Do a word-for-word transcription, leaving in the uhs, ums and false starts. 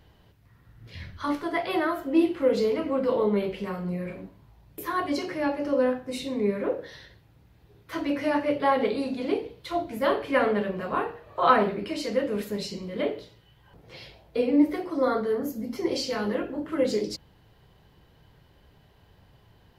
Haftada en az bir projeyle burada olmayı planlıyorum. Sadece kıyafet olarak düşünmüyorum. Tabii kıyafetlerle ilgili çok güzel planlarım da var. O ayrı bir köşede dursun şimdilik. Evimizde kullandığımız bütün eşyaları bu proje için